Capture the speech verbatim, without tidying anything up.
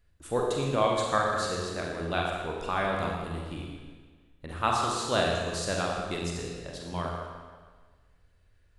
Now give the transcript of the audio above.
Fourteen dogs' carcasses that were left were piled up in a heap, and Hassel's sledge was set up against it as a mark.